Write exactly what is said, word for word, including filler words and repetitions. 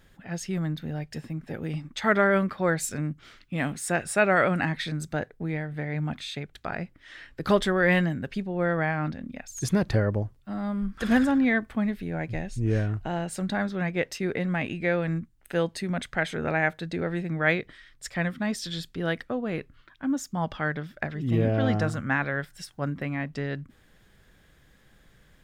As humans, we like to think that we chart our own course and, you know, set set our own actions, but we are very much shaped by the culture we're in and the people we're around. And yes. Isn't that terrible? Um, depends on your point of view, I guess. Yeah. Uh, sometimes when I get too in my ego and feel too much pressure that I have to do everything right, it's kind of nice to just be like, oh, wait, I'm a small part of everything. Yeah. It really doesn't matter if this one thing I did